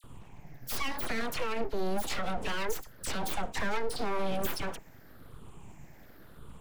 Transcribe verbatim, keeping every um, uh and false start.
Some fly-tower bees have advanced types of pollen carriers that